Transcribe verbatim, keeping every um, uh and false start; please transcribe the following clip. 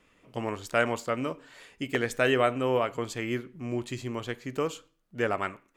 como nos está demostrando, y que le está llevando a conseguir muchísimos éxitos de la mano.